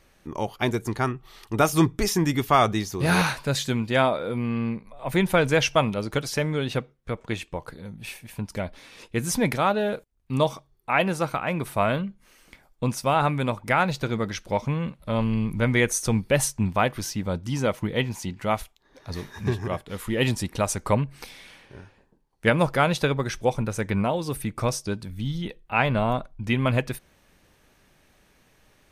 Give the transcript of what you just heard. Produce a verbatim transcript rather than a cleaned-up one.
auch einsetzen kann. Und das ist so ein bisschen die Gefahr, die ich so Ja, sehe. Das stimmt. Ja, ähm, auf jeden Fall sehr spannend. Also Curtis Samuel, ich habe hab richtig Bock. Ich, ich finde es geil. Jetzt ist mir gerade noch eine Sache eingefallen. Und zwar haben wir noch gar nicht darüber gesprochen, ähm, wenn wir jetzt zum besten Wide Receiver dieser Free Agency Draft, also nicht Draft, äh, Free Agency Klasse kommen. Ja. Wir haben noch gar nicht darüber gesprochen, dass er genauso viel kostet wie einer, den man hätte